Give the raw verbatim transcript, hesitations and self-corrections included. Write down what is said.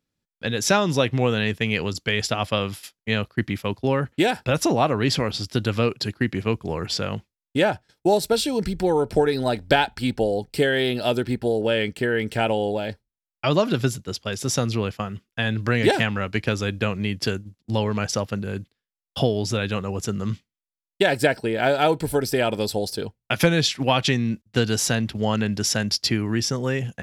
And it sounds like more than anything, it was based off of, you know, creepy folklore. Yeah. But that's a lot of resources to devote to creepy folklore. So, yeah. Well, especially when people are reporting like bat people carrying other people away and carrying cattle away. I would love to visit this place. This sounds really fun. And bring a yeah. camera because I don't need to lower myself into holes that I don't know what's in them. Yeah, exactly. I, I would prefer to stay out of those holes too. I finished watching The Descent one and Descent two recently.